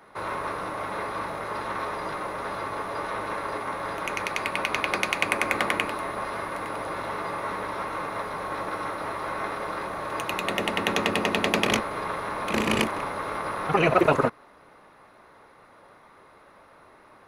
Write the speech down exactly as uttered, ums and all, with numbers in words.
Apa yang